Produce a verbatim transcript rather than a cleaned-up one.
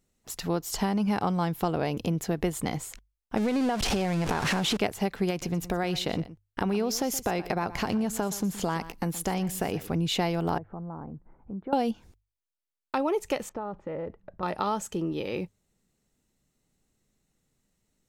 towards turning her online following into a business. I really loved hearing about how she gets her creative inspiration, and we also spoke about cutting yourself some slack and staying safe when you share your life online. Enjoy! I wanted to get started by asking you,